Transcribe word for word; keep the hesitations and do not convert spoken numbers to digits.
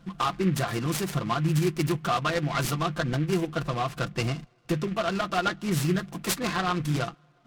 आप इन जाहिलों से फरमा दीजिए कि जो काबा मुअज़्ज़मा का नंगे होकर तवाफ करते हैं कि तुम पर अल्लाह ताला की जीनत को किसने हराम किया?